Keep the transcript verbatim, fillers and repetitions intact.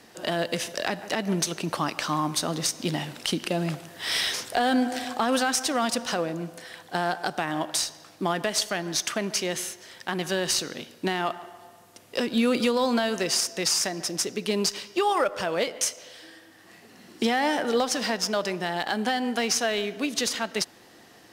Uh, if Ed Edmund's looking quite calm, so I'll just, you know, keep going. Um, I was asked to write a poem uh, about my best friend's twentieth anniversary. Now, you, you'll all know this, this sentence. It begins, "You're a poet." Yeah, a lot of heads nodding there. And then they say, "We've just had this